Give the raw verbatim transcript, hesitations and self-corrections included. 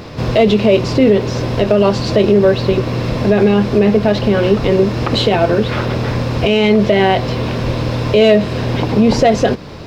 educate students at Valdosta State University about McIntosh County and the Shouters, and that if you say something